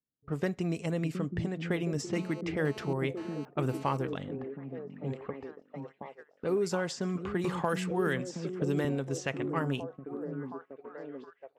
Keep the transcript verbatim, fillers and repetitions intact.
preventing the enemy from penetrating the sacred territory of the fatherland. End quote. Those are some pretty harsh words for the men of the Second Army.